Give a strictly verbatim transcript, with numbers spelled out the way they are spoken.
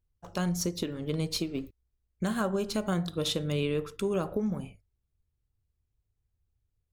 kutandisa ekirungi n'ekibi n'ahabw'eki abantu bashemereire kutuura kumwe.